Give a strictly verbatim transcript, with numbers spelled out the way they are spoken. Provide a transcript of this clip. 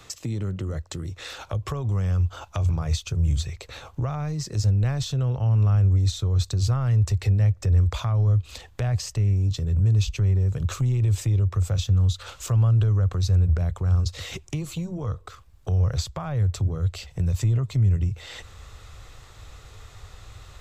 Theater Directory, a program of Maestra Music. RISE is a national online resource designed to connect and empower backstage and administrative and creative theater professionals from underrepresented backgrounds. If you work or aspire to work in the theater community,